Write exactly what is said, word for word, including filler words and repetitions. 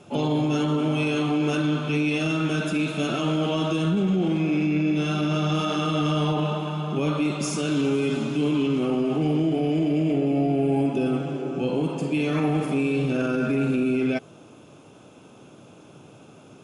قومه يوم القيامة فأوردهم النار وبئس الورد المورود وأتبعوا في هذه